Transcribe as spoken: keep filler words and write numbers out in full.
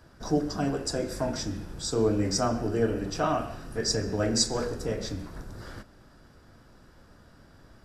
Co-pilot type function. So in the example there in the chart, it said blind spot detection.